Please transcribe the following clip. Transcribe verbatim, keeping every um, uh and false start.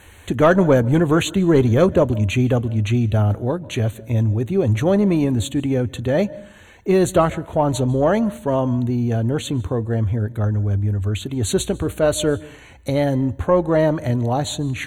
To Gardner Webb University Radio, W G W G dot org, Jeff in with you. And joining me in the studio today is Doctor Kwanzaa Moring from the uh, nursing program here at Gardner Webb University, assistant professor and program and licensure